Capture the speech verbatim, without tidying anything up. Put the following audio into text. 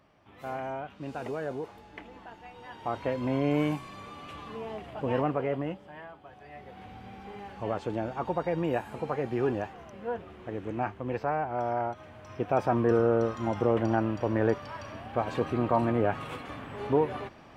Uh, minta dua ya Bu. Pakai mie. Bu Herman pakai mie. Saya baksonya aja. Oh baksonya. Aku pakai mie ya. Aku pakai bihun ya. Bihun. Pakai bihun. Nah pemirsa, uh, kita sambil ngobrol dengan pemilik bakso King Kong ini ya. Bu,